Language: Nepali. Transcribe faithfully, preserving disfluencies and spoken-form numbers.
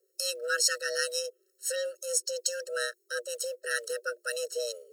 एक वर्षका लागि फिल्म इन्स्टिट्युटमा अतिथि प्राध्यापक पनि थिइन्।